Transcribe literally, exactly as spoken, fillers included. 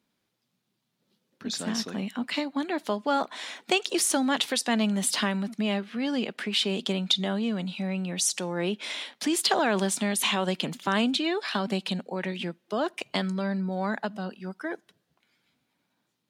Precisely. Exactly. Okay, wonderful. Well, thank you so much for spending this time with me. I really appreciate getting to know you and hearing your story. Please tell our listeners how they can find you, how they can order your book, and learn more about your group.